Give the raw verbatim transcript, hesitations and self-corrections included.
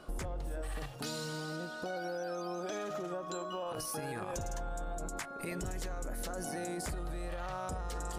Assim ó, e nós já vai fazer isso virar.